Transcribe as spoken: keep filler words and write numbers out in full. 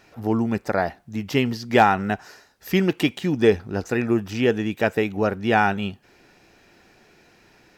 volume tre di James Gunn, film che chiude la trilogia dedicata ai Guardiani.